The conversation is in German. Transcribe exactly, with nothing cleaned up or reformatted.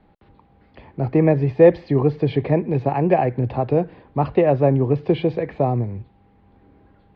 Nachdem er sich selbst juristische Kenntnisse angeeignet hatte, machte er sein juristisches Examen.